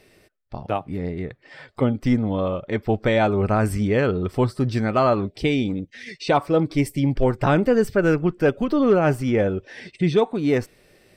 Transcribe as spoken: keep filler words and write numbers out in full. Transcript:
Pau, da. e, e. Continuă epopeea lui Raziel, fostul general al lui Kane, și aflăm chestii importante despre trecutul lui Raziel. Și jocul este